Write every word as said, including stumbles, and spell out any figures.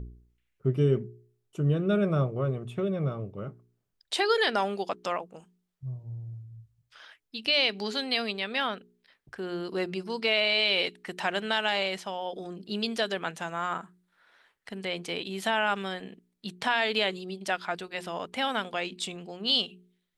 그게 좀 옛날에 나온 거야? 아니면 최근에 나온 거야? 최근에 나온 것 같더라고. 어, 이게 무슨 내용이냐면, 그, 왜 미국에 그 다른 나라에서 온 이민자들 많잖아. 근데 이제 이 사람은 이탈리안 이민자 가족에서 태어난 거야, 이 주인공이.